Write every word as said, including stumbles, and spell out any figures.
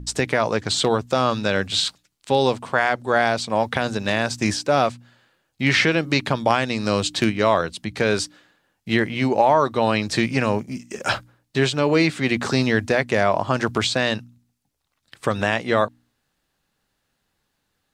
stick out like a sore thumb that are just full of crabgrass and all kinds of nasty stuff, you shouldn't be combining those two yards because you're, you are going to, you know, there's no way for you to clean your deck out one hundred percent from that yard.